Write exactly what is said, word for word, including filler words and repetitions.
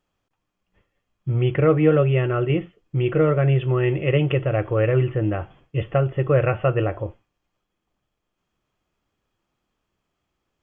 Mikrobiologian aldiz, mikroorganismoen erainketarako erabiltzen da, estaltzeko erraza delako.